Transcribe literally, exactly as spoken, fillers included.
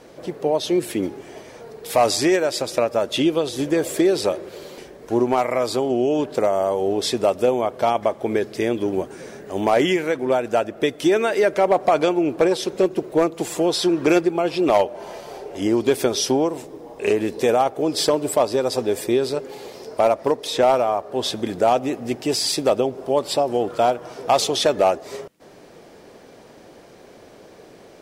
que possam, enfim, fazer essas tratativas de defesa. Por uma razão ou outra, o cidadão acaba cometendo uma, uma irregularidade pequena e acaba pagando um preço tanto quanto fosse um grande marginal. E o defensor, ele terá a condição de fazer essa defesa para propiciar a possibilidade de que esse cidadão possa voltar à sociedade.